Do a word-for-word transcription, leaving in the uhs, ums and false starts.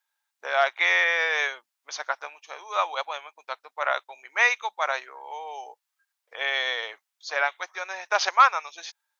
De verdad que me sacaste mucho de duda. Voy a ponerme en contacto para, con mi médico para yo... Eh, serán cuestiones de esta semana. No sé si